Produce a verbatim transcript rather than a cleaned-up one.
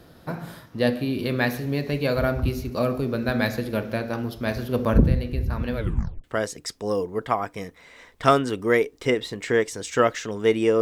जाकि ये मैसेज में था कि अगर हम किसी और कोई बंदा मैसेज करता है तो हम उस मैसेज को पढ़ते हैं, लेकिन सामने वाले press explode. We're talking tons of great tips and tricks, instructional videos.